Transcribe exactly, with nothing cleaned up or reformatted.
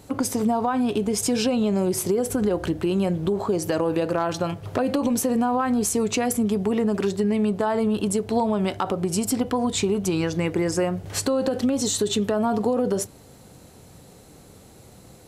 Только соревнования и достижения, но и средства для укрепления духа и здоровья граждан. По итогам соревнований все участники были награждены медалями и дипломами, а победители получили денежные призы. Стоит отметить, что чемпионат города